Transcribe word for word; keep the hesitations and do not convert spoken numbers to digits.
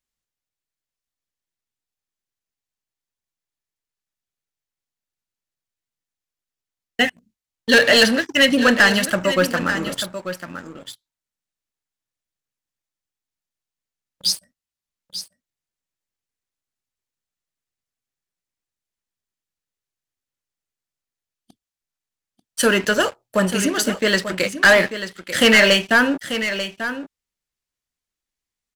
Los hombres que tienen cincuenta años tampoco están maduros. Tampoco están maduros. Sobre todo, cuando decimos infieles, porque, a ver, generalizando, generalizando,